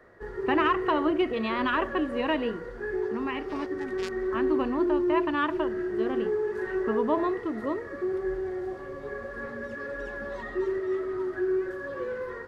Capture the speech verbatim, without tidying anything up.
فانا عارفه وجهه، يعني انا عارفه الزياره ليه، ان هم عرفوا مثلا عنده بنوته وبتاع، فانا عارفه الزياره ليه. فبابا ومامته جم